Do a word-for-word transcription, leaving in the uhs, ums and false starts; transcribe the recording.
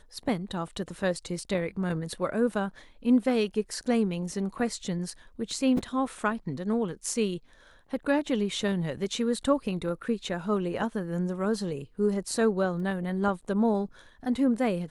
spent after the first hysteric moments were over, in vague exclaimings and questions which seemed half frightened and all at sea, had gradually shown her that she was talking to a creature wholly other than the Rosalie who had so well known and loved them all, and whom they had